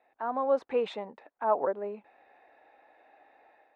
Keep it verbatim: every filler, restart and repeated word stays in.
Alma was patient, outwardly.